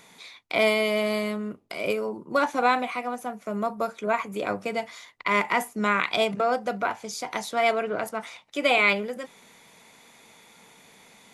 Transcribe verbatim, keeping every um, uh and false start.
آم، آه، واقفة بعمل حاجة مثلا في المطبخ لوحدي او كده، آه، اسمع، آه، بوضب بقى في الشقة شوية برضو اسمع كده يعني. لازم